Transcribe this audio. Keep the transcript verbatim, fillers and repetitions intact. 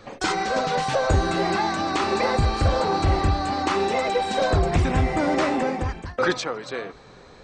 그렇죠. 이제